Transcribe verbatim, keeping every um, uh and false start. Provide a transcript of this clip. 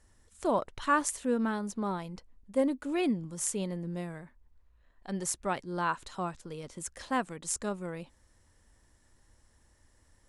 Thought passed through a man's mind, then a grin was seen in the mirror, and the sprite laughed heartily at his clever discovery.